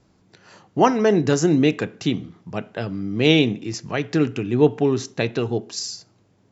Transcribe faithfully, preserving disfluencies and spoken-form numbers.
One man doesn't make a team, but a main is vital to Liverpool's title hopes.